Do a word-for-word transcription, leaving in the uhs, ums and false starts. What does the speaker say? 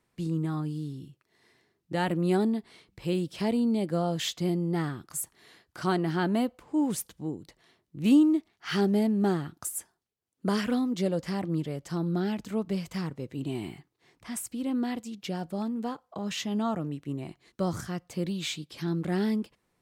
بینایی. در میان پیکری نگاشته نغز، کان همه پوست بود وین همه مغز. بهرام جلوتر میره تا مرد رو بهتر ببینه. تصویر مردی جوان و آشنا رو میبینه با خط ریشی کم رنگ